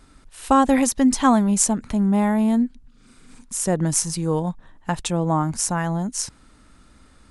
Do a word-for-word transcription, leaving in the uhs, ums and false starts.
"Father has been telling me something, Marian," said Missus Yule, after a long silence.